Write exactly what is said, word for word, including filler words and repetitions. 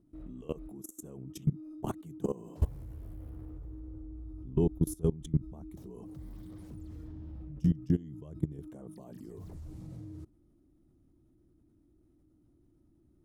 Locução de impacto. Locução de impacto. D J Wagner Carvalho.